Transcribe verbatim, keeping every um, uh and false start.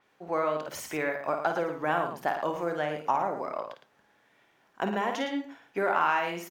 world of spirit or other realms that overlay our world. Imagine your eyes